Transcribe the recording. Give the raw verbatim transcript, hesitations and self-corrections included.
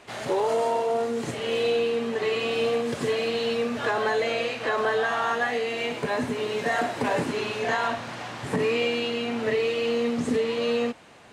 ॐ श्रीं ह्रीं श्रीं कमले कमलालये प्रसीद प्रसीद श्रीं ह्रीं